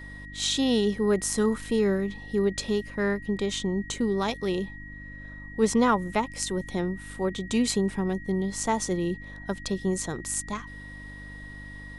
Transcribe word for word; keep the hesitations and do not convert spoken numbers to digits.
She, who had so feared he would take her condition too lightly, was now vexed with him for deducing from it the necessity of taking some step.